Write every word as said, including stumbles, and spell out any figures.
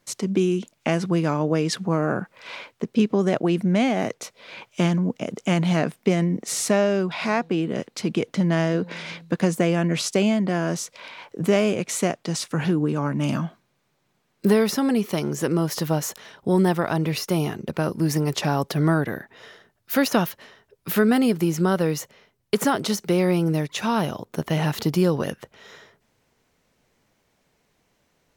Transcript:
to be as we always were. The people that we've met and and have been so happy to, to get to know because they understand us, they accept us for who we are now. There are so many things that most of us will never understand about losing a child to murder. First off, for many of these mothers, it's not just burying their child that they have to deal with.